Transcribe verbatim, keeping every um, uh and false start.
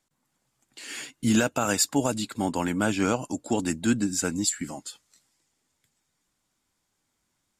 Il apparaît sporadiquement dans les majeures au cours des deux années suivantes.